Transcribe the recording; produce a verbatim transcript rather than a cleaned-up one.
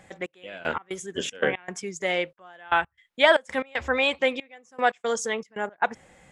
the game. Yeah, Obviously, this is sure. going on Tuesday. But uh, yeah, that's going to be it for me. Thank you again so much for listening to another episode.